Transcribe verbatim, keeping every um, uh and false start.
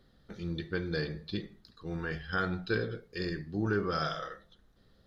indipendenti come Hunter e Boulevard.